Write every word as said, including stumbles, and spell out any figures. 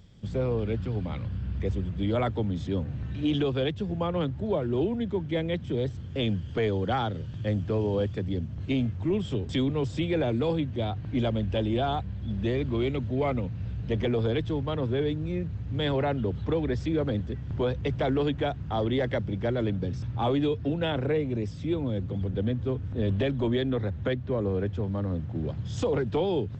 Consejo de Derechos Humanos, que sustituyó a la comisión. Y los derechos humanos en Cuba lo único que han hecho es empeorar en todo este tiempo. Incluso si uno sigue la lógica y la mentalidad del gobierno cubano de que los derechos humanos deben ir mejorando progresivamente, pues esta lógica habría que aplicarla a la inversa. Ha habido una regresión en el comportamiento eh, del gobierno respecto a los derechos humanos en Cuba. Sobre todo